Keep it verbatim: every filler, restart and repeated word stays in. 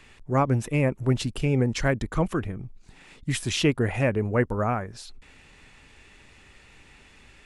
Robin's aunt, when she came and tried to comfort him, used to shake her head and wipe her eyes.